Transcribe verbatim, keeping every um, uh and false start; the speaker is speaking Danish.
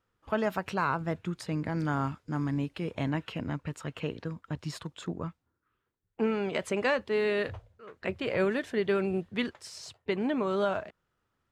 Prøv lige at forklare, hvad du tænker, når, når man ikke anerkender patriarkatet og de strukturer. Mm, jeg tænker, at det er rigtig ærgerligt, fordi det er jo en vildt spændende måde at